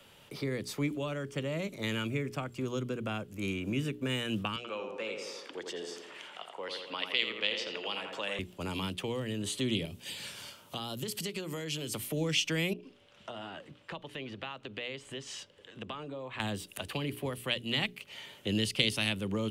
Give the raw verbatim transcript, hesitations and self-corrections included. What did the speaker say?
here at Sweetwater today, and I'm here to talk to you a little bit about the Music Man Bongo bass, which is, of course, my favorite bass and the one I play when I'm on tour and in the studio. Uh, this particular version is a four-string. A uh, couple things about the bass. This, the bongo has a twenty-four fret neck. In this case, I have the Rose